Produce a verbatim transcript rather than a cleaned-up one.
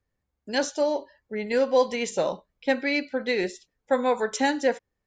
Neste Renewable Diesel can be produced from over ten different